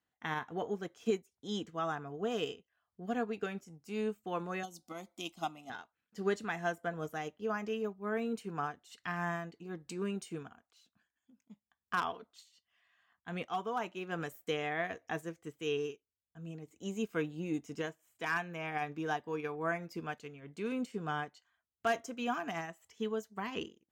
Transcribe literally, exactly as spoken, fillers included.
Uh, what will the kids eat while I'm away? What are we going to do for Moya's birthday coming up? To which my husband was like, Yewande, you're worrying too much and you're doing too much. Ouch. I mean, although I gave him a stare as if to say, I mean, it's easy for you to just stand there and be like, oh, you're worrying too much and you're doing too much. But to be honest, he was right.